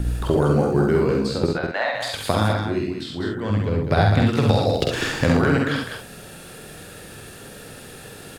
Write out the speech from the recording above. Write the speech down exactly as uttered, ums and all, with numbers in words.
core in what we're doing. So the next five weeks, we're going to go back into the vault, and we're going to